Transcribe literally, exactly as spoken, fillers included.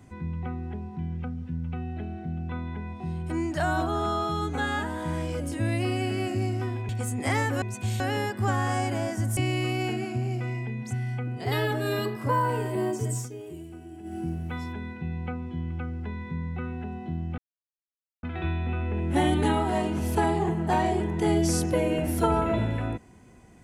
And all my dreams, it's never quite as it seems, never quite as it seems. I know I felt like this before.